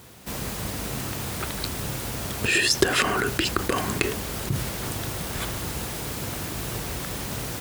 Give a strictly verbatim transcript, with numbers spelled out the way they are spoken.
Juste avant le Big Bang.